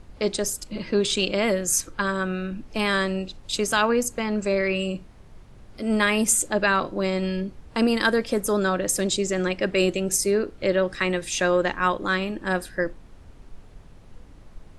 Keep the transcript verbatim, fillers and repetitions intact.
it just who she is. Um, and she's always been very nice about when, I mean, other kids will notice when she's in like a bathing suit, it'll kind of show the outline of her